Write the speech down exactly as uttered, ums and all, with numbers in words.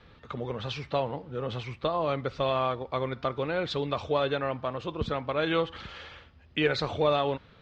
como que nos ha asustado, ¿no? Ya nos ha asustado, ha empezado a, a conectar con él, segunda jugada ya no eran para nosotros, eran para ellos, y en esa jugada, bueno,